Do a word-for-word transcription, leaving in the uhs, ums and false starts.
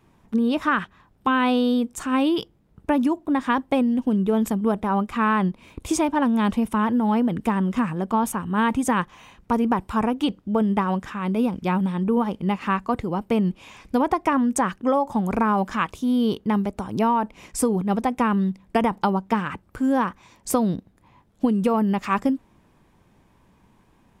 นี้ค่ะไปใช้ประยุกต์นะคะเป็นหุ่นยนต์สำรวจดาวอังคารที่ใช้พลังงานไฟฟ้าน้อยเหมือนกันค่ะแล้วก็สามารถที่จะปฏิบัติภารกิจบนดาวอังคารได้อย่างยาวนานด้วยนะคะก็ถือว่าเป็นนวัตกรรมจากโลกของเราค่ะที่นำไปต่อยอดสู่นวัตกรรมระดับอวกาศเพื่อส่งหุ่นยนต์นะคะขึ้น